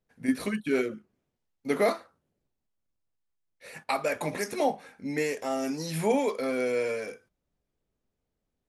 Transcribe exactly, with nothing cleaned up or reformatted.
Des trucs... euh, De quoi? Ah bah complètement, mais à un niveau... euh,